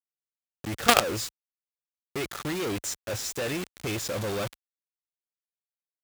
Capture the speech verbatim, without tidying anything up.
because it creates a steady pace of electric